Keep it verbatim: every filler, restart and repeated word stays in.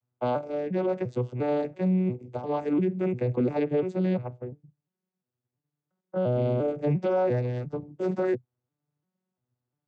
آآ الجو كانت سخنة، كان طعمها حلو جدًا، كان كل حاجة فيها مثالية حرفيًا. آآ أنت يعني طَب أنت إيه